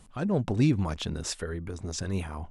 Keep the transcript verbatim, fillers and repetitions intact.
I don't believe much in this fairy business anyhow.